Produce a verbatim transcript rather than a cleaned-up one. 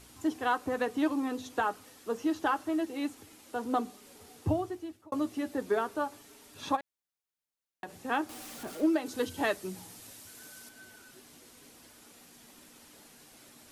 sich gerade Pervertierungen statt. Was hier stattfindet, ist, dass man positiv konnotierte Wörter scheuert, ja? Unmenschlichkeiten.